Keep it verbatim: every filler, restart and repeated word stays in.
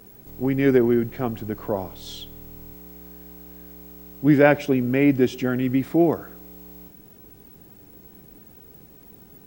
we knew that we would come to the cross. We've actually made this journey before.